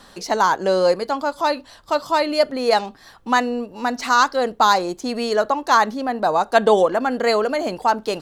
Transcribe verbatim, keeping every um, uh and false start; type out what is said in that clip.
ฉลาดเลยไม่ต้องค่อยๆค่อยๆเรียบเรียงมันมันช้าเกินไปทีวีเราต้องการที่มันแบบว่ากระโดดแล้วมันเร็วแล้วมันเห็นความเก่ง